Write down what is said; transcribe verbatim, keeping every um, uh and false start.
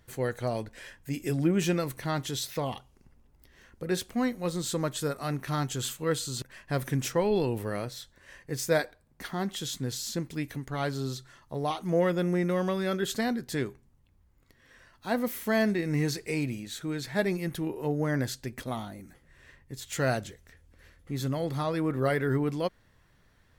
for called The Illusion of Conscious Thought. But his point wasn't so much that unconscious forces have control over us, it's that consciousness simply comprises a lot more than we normally understand it to. I have a friend in his eighties who is heading into awareness decline. It's tragic. He's an old Hollywood writer who would love